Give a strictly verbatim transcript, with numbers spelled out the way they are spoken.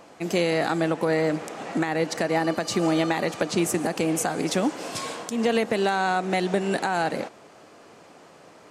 કે અમે લોકોએ મેરેજ કર્યા અને પછી હું અહીંયા મેરેજ પછી સીધા કેન્સ આવી છું. કિંજલે પહેલાં મેલબર્ન અરે